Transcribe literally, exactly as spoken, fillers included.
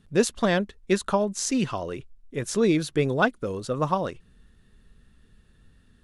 This plant is called sea holly, its leaves being like those of the holly.